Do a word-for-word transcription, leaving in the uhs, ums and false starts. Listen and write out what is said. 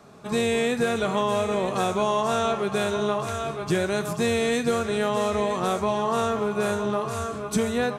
گرفتی دلها رو ابا عبدالله، گرفتی دنیا رو ابا عبدالله، توی